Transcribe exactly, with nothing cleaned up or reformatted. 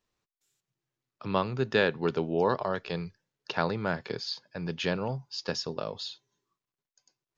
Among the dead were the war archon Callimachus and the general Stesilaus.